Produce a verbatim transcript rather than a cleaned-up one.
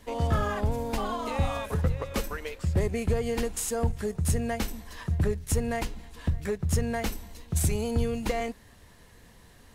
Oh, remix. Baby girl, you look so good tonight, good tonight, good tonight. Seeing you dance.